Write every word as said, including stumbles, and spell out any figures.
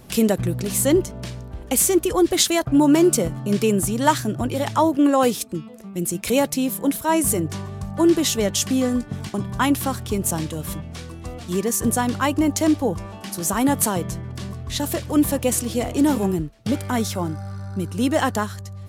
Kinder glücklich sind? Es sind die unbeschwerten Momente, in denen sie lachen und ihre Augen leuchten, wenn sie kreativ und frei sind, unbeschwert spielen und einfach Kind sein dürfen. Jedes in seinem eigenen Tempo, zu seiner Zeit. Schaffe unvergessliche Erinnerungen mit Eichhorn, mit Liebe erdacht,